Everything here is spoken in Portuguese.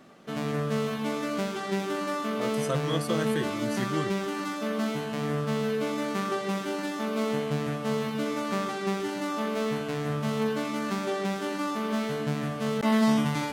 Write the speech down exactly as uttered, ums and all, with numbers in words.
Mas tu sabe como eu sou, né, feio? Não me seguro.